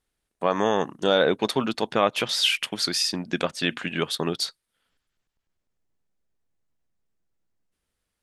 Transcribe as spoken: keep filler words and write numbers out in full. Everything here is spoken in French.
Vraiment, ouais, le contrôle de température, je trouve que c'est aussi une des parties les plus dures, sans doute.